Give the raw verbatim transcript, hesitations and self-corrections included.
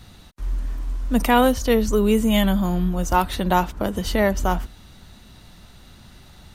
McAllister's Louisiana home was auctioned off by the sheriff's office.